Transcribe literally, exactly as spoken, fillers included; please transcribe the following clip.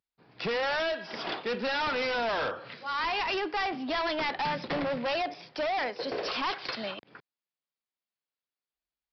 Kids, get down here. Why are you guys yelling at us when we're way upstairs? Just text me.